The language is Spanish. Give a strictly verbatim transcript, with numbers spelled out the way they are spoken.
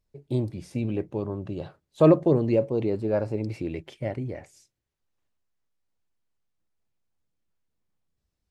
Invisible por un día. Solo por un día podrías llegar a ser invisible. ¿Qué harías?